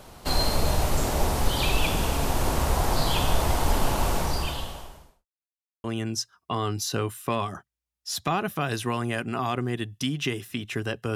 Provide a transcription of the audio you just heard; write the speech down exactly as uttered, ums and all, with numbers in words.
On so far. Spotify is rolling out an automated D J feature that boasts